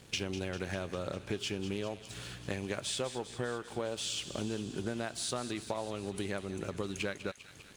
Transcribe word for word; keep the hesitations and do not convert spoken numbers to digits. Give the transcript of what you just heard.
him there to have a, a pitch-in meal, and we got several prayer requests. And then, and then that Sunday following, we'll be having uh, Brother Jack